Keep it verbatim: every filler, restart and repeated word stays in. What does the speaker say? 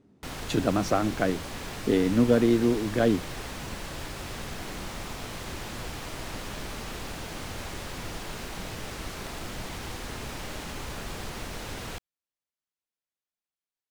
中玉さんかい、えー、ぬがりるがい